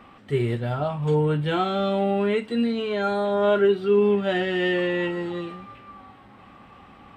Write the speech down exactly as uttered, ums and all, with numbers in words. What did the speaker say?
तेरा हो जाऊं इतनी आरज़ू है।